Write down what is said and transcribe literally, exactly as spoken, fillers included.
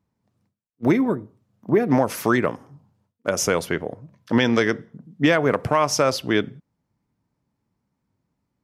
we were we had more freedom as salespeople. I mean, the yeah, we had a process. We had